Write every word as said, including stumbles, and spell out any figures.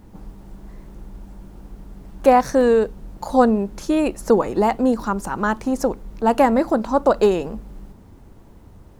แกคือคนที่สวยและมีความสามารถที่สุดและแกไม่ควรโทษตัวเอง